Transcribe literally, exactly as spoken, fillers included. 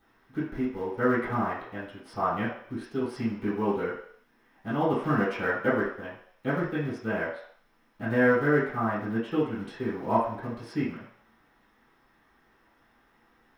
"Good people, very kind," answered Sónya, who still seemed bewildered. "And all the furniture, everything, everything is theirs. And they are very kind, and the children, too, often come to see me."